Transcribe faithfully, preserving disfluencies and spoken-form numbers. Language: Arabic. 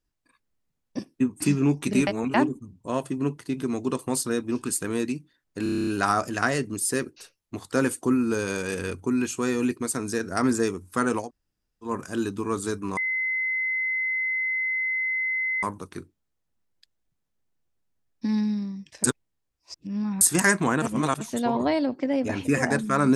في في بنوك كتير ما هو بجد؟ موجودة. اه في بنوك كتير موجودة في مصر، هي البنوك الإسلامية دي. الع... العائد مش ثابت، مختلف كل آه، كل شوية يقول لك مثلا زاد، عامل زي فرق العملة، دولار قل دولار زاد النهارده كده. امم ف... ما- بس في حاجات معينة بعملها فعلا بس لو بسرعة، والله لو كده يبقى يعني في حلو حاجات قوي فعلا يعني.